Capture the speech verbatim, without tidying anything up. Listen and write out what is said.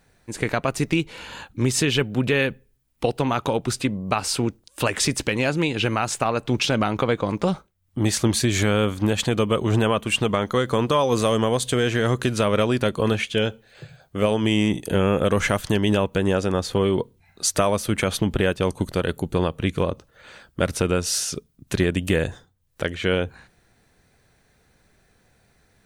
kapacity. Myslíš, že bude potom, ako opustí basu, flexiť s peniazmi? Že má stále tučné bankové konto? Myslím si, že v dnešnej dobe už nemá tučné bankové konto, ale zaujímavosťou je, že jeho keď zavreli, tak on ešte veľmi uh, rošafne míňal peniaze na svoju stále súčasnú priateľku, ktoré kúpil napríklad Mercedes triedy G. Takže